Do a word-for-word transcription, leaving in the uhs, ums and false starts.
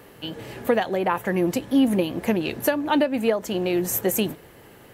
for that late afternoon to evening commute. So on W V L T News this evening.